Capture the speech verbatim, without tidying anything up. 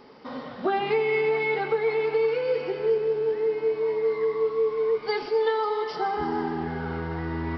Way to breathe easy. There's no time.